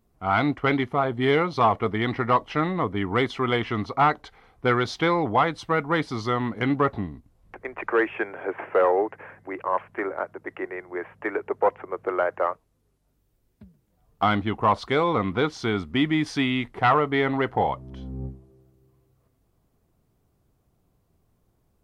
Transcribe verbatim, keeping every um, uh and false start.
And twenty-five years after the introduction of the Race Relations Act, there is still widespread racism in Britain. Integration has failed. We are still at the beginning. We're still at the bottom of the ladder. I'm Hugh Crossgill, and this is B B C Caribbean Report.